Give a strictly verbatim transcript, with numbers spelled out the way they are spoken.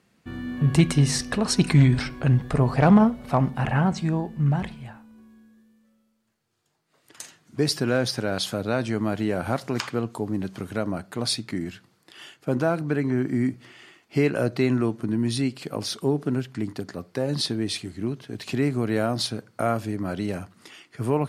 Dit is Klassikuur, een programma van Radio Maria. Beste luisteraars van Radio Maria, hartelijk welkom in het programma Klassikuur. Vandaag brengen we u heel uiteenlopende muziek. Als opener klinkt het Latijnse Wees gegroet, het Gregoriaanse Ave Maria, gevolgd